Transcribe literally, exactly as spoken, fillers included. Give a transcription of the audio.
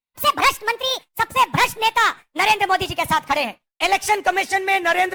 सबसे भ्रष्ट मंत्री, सबसे भ्रष्ट नेता नरेंद्र मोदी जी के साथ खड़े हैं। इलेक्शन कमीशन में नरेंद्र